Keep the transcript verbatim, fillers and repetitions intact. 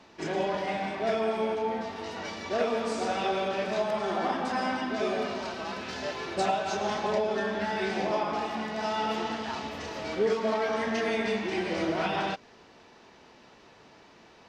Real